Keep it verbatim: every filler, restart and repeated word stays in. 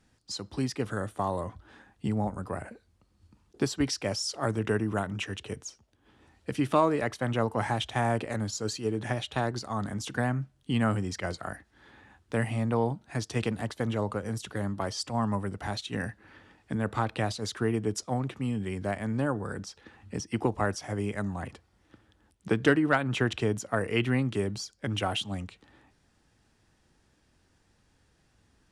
So please give her a follow. You won't regret it. This week's guests are the Dirty Rotten Church Kids. If you follow the Exvangelical hashtag and associated hashtags on Instagram, you know who these guys are. Their handle has taken Exvangelical Instagram by storm over the past year, and their podcast has created its own community that, in their words, is equal parts heavy and light. The Dirty Rotten Church Kids are Adrian Gibbs and Josh Link.